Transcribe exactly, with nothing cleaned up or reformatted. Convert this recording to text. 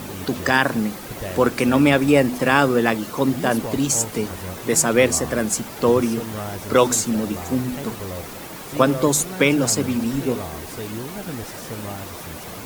tu carne, porque no me había entrado el aguijón tan triste de saberse transitorio, próximo difunto. Cuántos pelos he vivido,